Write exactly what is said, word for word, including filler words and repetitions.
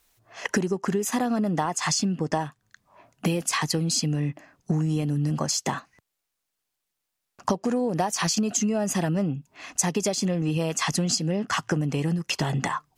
그리고 그를 사랑하는 나 자신보다 내 자존심을 우위에 놓는 것이다. 거꾸로 나 자신이 중요한 사람은 자기 자신을 위해 자존심을 가끔은 내려놓기도 한다.